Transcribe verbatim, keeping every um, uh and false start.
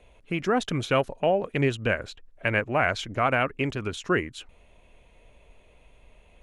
He dressed himself all in his best, and at last got out into the streets,